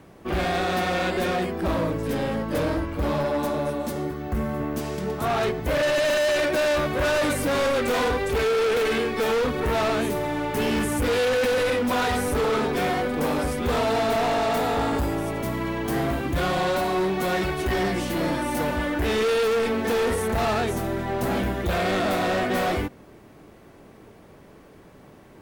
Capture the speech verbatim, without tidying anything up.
Glad I counted the cost. I paid the price, oh no king of Christ. He saved my soul that was lost. And now my treasures are in the skies. I'm glad I